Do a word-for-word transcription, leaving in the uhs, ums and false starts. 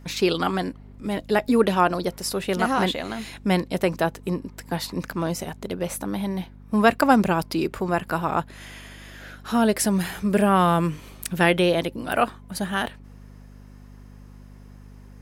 skillnad, men, men eller, jo, det har nog jättestor skillnad, men, skillnad. Men jag tänkte att inte, kanske inte kan man ju säga att det är det bästa med henne. Hon verkar vara en bra typ, hon verkar ha, ha liksom bra värderingar och, och så här.